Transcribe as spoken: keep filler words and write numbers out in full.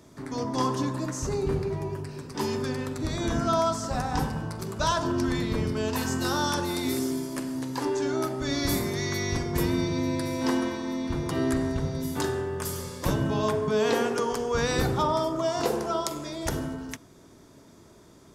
But won't you concede, living here all sad, without a dream, and it's not easy to be me. Up, up and away, away from me.